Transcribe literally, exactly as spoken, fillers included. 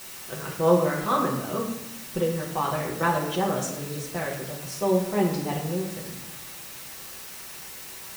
A not vulgar and common, though, putting her father rather jealous of any disparagement of the sole friend he had in Milton.